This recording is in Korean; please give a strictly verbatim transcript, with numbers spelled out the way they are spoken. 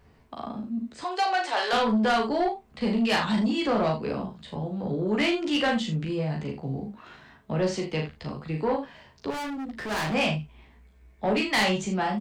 어, 성적만 잘 나온다고 되는 게 아니더라고요. 정말 오랜 기간 준비해야 되고 어렸을 때부터. 그리고 또한 그 안에 어린 나이지만